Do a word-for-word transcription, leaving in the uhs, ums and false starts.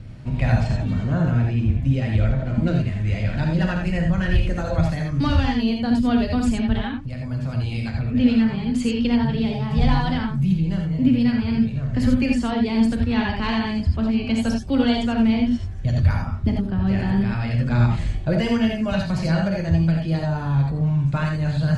Cada setmana anava a dir dia i hora, però no direm dia i hora. Mila Martínez, bona nit, què tal, com estem? Molt bona nit, doncs molt bé, com sempre. Ja comença a venir la caloreta. Divinament, sí, quina alegria ja, ja era hora. Divinament. Divinament, que surti el sol ja, ens toqui a la cara i ens posi aquests colorets vermells. Ja tocava. Ja tocava, ja tocava, ja tocava. Avui tenim una nit molt especial perquè tenim per aquí a la companya Susana